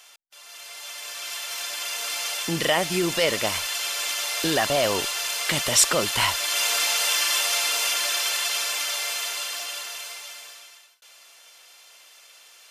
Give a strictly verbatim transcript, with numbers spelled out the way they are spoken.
Ràdio Berga, la veu que t'escolta.